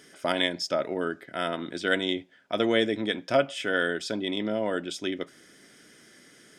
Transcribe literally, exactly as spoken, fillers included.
finance dot org. Um, is there any other way they can get in touch or send you an email or just leave a